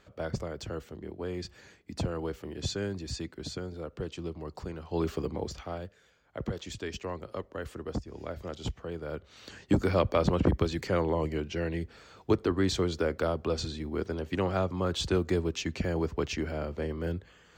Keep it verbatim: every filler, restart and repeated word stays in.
Backslide, turn from your ways. You turn away from your sins, your secret sins. And I pray that you live more clean and holy for the Most High. I pray that you stay strong and upright for the rest of your life. And I just pray that you could help out as much people as you can along your journey with the resources that God blesses you with. And if you don't have much, still give what you can with what you have. Amen.